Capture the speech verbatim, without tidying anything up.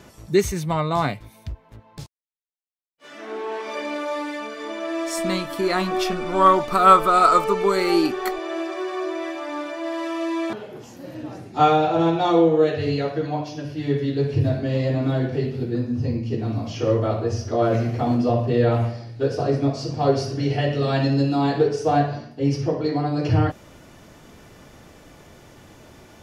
This is my life. Sneaky ancient royal pervert of the week. Uh, and I know already, I've been watching a few of you looking at me, and I know people have been thinking, I'm not sure about this guy as he comes up here. Looks like he's not supposed to be headlining the night. Looks like he's probably one of the characters.